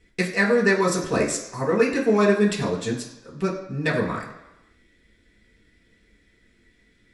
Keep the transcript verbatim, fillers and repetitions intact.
If ever there was a place utterly devoid of intelligence, but never mind.